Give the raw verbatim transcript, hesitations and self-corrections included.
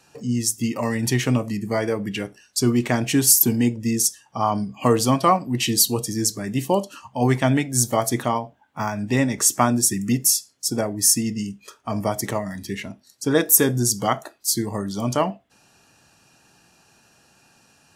is the orientation of the divider widget. So we can choose to make this um, horizontal, which is what it is by default, or we can make this vertical and then expand this a bit so that we see the um, vertical orientation. So let's set this back to horizontal.